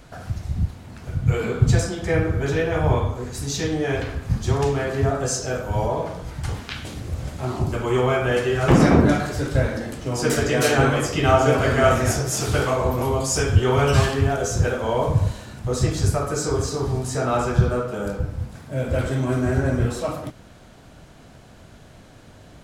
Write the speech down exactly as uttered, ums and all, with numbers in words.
Účastníkem veřejného slyšení je Joe Media S R O, ano. Nebo Joe Media. Jak chcete? Chcete tím ten anglický název, tak já se třeba omlouvám se, Joe Media S R O. Prosím, představte se určitou funkci a název žadatele. Takže moje jméno je Miroslav